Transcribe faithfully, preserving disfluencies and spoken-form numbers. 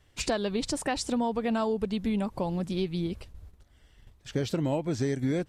Stella, wie ist das gestern Abend genau über die Bühne gegangen, die Einweihung? Das ist gestern Abend sehr gut.